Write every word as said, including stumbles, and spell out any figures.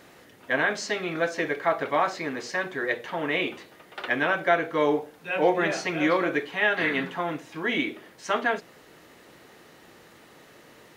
and I'm singing, let's say, the Katavasi in the center at tone eight, and then I've got to go that's, over yeah, and sing the Ode of the Canon in tone three. Sometimes